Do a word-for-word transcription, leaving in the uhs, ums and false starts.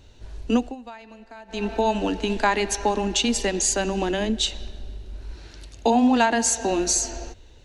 Nu cumva ai mâncat din pomul din care îți poruncisem să nu mănânci? Omul a răspuns: